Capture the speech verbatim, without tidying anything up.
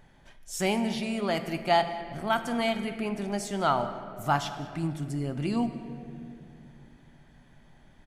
Sem energia elétrica, relata na R D P Internacional Vasco Pinto de Abril.